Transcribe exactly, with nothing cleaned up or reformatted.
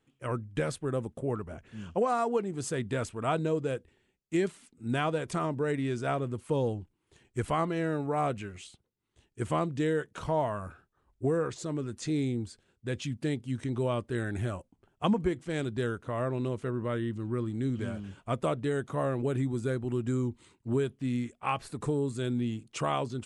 or desperate of a quarterback. Mm. Well, I wouldn't even say desperate. I know that if now that Tom Brady is out of the fold, if I'm Aaron Rodgers, if I'm Derek Carr, where are some of the teams that you think you can go out there and help? I'm a big fan of Derek Carr. I don't know if everybody even really knew that. Mm. I thought Derek Carr and what he was able to do with the obstacles and the trials and